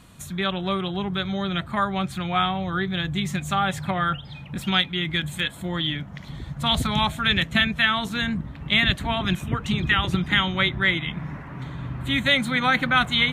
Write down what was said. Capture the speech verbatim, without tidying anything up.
To be able to load a little bit more than a car once in a while, or even a decent sized car, this might be a good fit for you. It's also offered in a ten thousand and a twelve and fourteen thousand pound weight rating. A few things we like about the